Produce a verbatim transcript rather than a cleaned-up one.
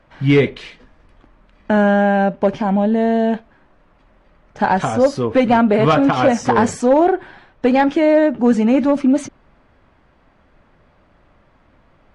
یک. با کمال تأسف بگم بهتون که تأثر بگم که گزینه دو فیلم سی...